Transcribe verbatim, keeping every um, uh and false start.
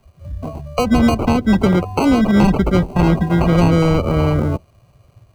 Op het moment gaat natuurlijk alle informatie terugkrijgen die ze wel uh,